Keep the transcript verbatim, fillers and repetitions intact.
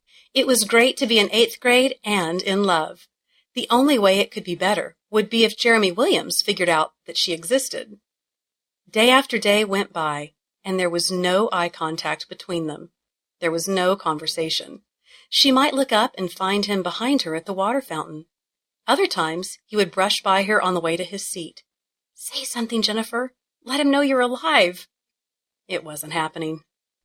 It was great to be in eighth grade and in love. The only way it could be better would be if Jeremy Williams figured out that she existed. Day after day went by, and there was no eye contact between them. There was no conversation. She might look up and find him behind her at the water fountain. Other times, he would brush by her on the way to his seat. "Say something, Jennifer. Let him know you're alive." It wasn't happening.